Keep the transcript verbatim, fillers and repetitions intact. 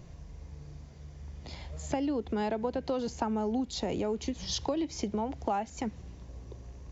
салют моя работа тоже самая лучшая я учусь в школе в седьмом классе